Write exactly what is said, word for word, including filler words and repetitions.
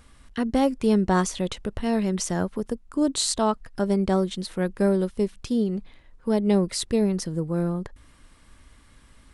I begged the ambassador to prepare himself with a good stock of indulgence for a girl of fifteen who had no experience of the world.